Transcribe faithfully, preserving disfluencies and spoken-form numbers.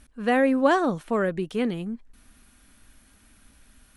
Very well for a beginning.